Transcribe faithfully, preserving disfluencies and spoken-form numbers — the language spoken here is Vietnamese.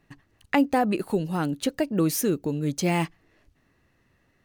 Anh ta bị khủng hoảng trước cách đối xử của người cha.